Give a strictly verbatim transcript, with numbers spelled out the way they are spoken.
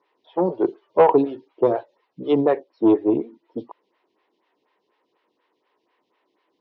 sont de Orlika Yenakievé qui